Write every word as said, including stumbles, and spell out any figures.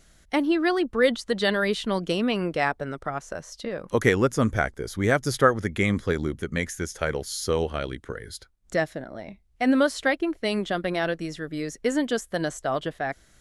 And he really bridged the generational gaming gap in the process, too. Okay, let's unpack this. We have to start with the gameplay loop that makes this title so highly praised. Definitely. And the most striking thing jumping out of these reviews isn't just the nostalgia factor.